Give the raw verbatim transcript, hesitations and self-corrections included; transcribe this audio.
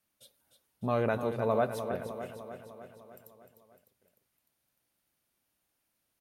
Malgrat els elevats preus.